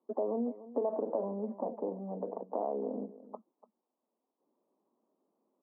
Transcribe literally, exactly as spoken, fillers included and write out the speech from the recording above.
de la protagonista, que es muy retratada y